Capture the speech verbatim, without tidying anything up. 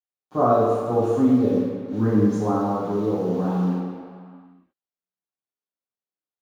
cry for freedom rings loudly all round.